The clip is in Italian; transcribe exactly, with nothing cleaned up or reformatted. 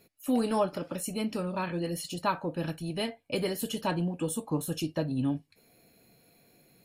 Fu inoltre presidente onorario delle società cooperative e delle società di mutuo soccorso cittadino.